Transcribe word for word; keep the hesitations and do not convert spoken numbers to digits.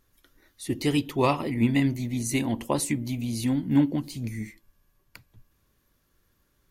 Ce territoire est lui-même divisé en trois subdivisions non contiguës.